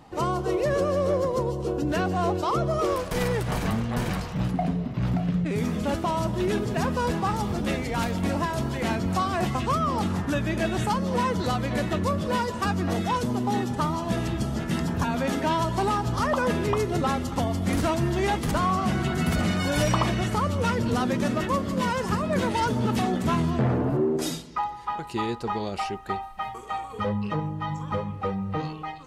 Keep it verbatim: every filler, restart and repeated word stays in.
Bother you, never bother me. If I bother you, never bother me. I feel happy and fine, ha ha. Living in the sunlight, loving in the moonlight, having a wonderful time. Having got a lot, I don't need a lot. Coffee's only a dime. Living in the sunlight, loving in the moonlight, having a wonderful time. Окей, это была ошибкой.